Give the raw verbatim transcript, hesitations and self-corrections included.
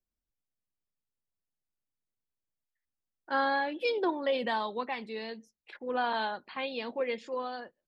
呃，运动类的，我感觉除了攀岩或者说